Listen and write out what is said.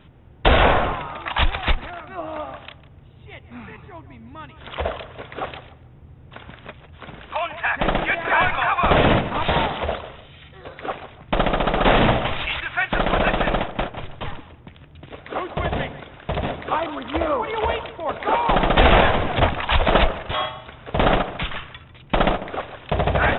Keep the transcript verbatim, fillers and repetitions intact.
Shit, bitch owed me money. Contact! Get down, cover! In defensive position! Who's with me? I'm with you! What are you waiting for? Go!